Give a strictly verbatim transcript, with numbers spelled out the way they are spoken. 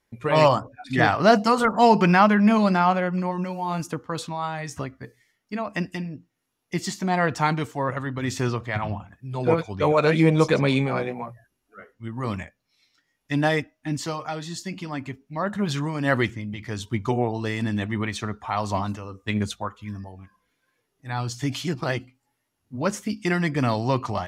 Oh, yeah, that, those are old, but now they're new, and now they're more nuanced, they're personalized, like the, you know, and and it's just a matter of time before everybody says, okay, I don't want it. No more cold email. Don't want to even look at my email anymore. Right, we ruin it. And I and so I was just thinking, like, if marketers ruin everything because we go all in and everybody sort of piles on to the thing that's working in the moment. And I was thinking, like, what's the internet going to look like